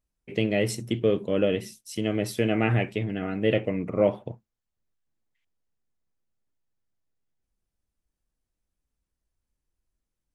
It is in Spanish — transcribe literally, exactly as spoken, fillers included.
que tenga ese tipo de colores, sino me suena más a que es una bandera con rojo.